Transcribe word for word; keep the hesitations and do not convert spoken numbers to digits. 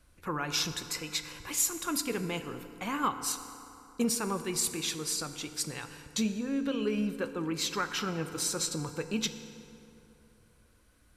preparation to teach, they sometimes get a matter of hours in some of these specialist subjects now. Do you believe that the restructuring of the system with the edu-